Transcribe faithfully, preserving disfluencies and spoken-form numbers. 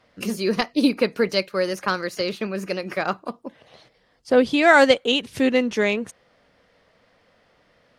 because you you could predict where this conversation was going to go. So here are the eight food and drinks.